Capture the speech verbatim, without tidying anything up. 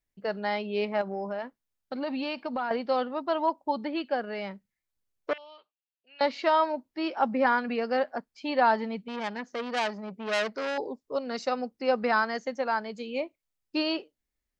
करना है, ये है वो है, मतलब ये एक बाहरी तौर पे, पर वो खुद ही कर रहे हैं। तो नशा मुक्ति अभियान भी, अगर अच्छी राजनीति है ना, सही राजनीति है, तो उसको नशा मुक्ति अभियान ऐसे चलाने चाहिए कि